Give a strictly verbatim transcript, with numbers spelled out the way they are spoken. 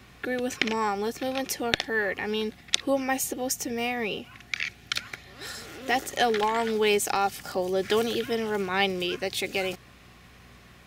agree with Mom. Let's move into a herd. I mean, who am I supposed to marry? That's a long ways off, Cola. Don't even remind me that you're getting...